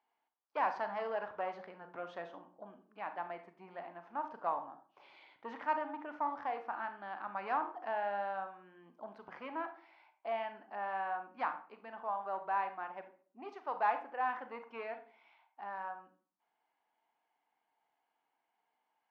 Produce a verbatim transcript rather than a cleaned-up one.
ja, zijn heel erg bezig in het proces om, om ja, daarmee te dealen en er vanaf te komen. Dus ik ga de microfoon geven aan, uh, aan Marjan um, om te beginnen. En um, ja, ik ben er gewoon wel bij, maar heb niet zoveel bij te dragen dit keer. Um,